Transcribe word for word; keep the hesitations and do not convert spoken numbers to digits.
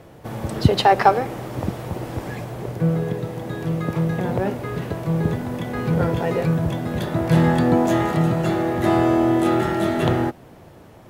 Should we try a cover? Remember it? I don't know if I do.